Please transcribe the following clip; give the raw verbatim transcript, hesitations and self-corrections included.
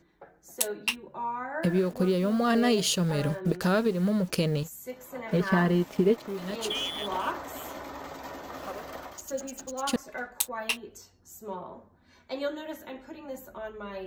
eby'okulya y'omwana y'essomero bikaba birimu mukene ekyareetire kibiina So these blocks are quite small. And you'll notice I'm putting this on my